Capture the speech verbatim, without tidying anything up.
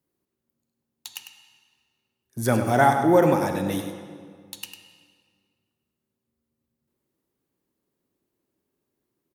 Zamfara uwar ma'adanai.